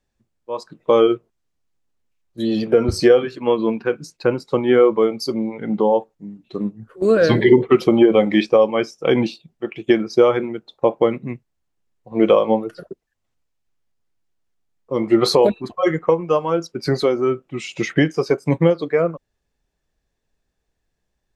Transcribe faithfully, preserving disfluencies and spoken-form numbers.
Basketball, wie dann ist jährlich immer so ein Tennis Tennisturnier bei uns im, im Dorf. Und dann so ein Cool. Gerümpelturnier, dann gehe ich da meist eigentlich wirklich jedes Jahr hin mit ein paar Freunden. Machen wir da immer mit. Und wie bist du auf Und Fußball gekommen damals? Beziehungsweise du, du spielst das jetzt nicht mehr so gern?